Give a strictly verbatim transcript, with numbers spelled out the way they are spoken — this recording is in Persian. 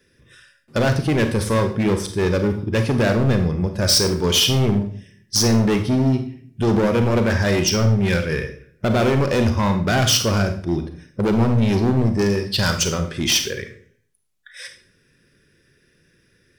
و وقتی که این اتفاق بیفته و به کودک درونمون متصل باشیم، زندگی دوباره ما رو به هیجان میاره و برای ما الهام بخش خواهد بود و به ما نیرو میده که همچنان پیش بریم.